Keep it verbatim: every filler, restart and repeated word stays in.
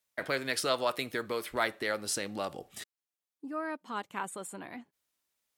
Play the Next Level, I think they're both right there on the same level. You're a podcast listener.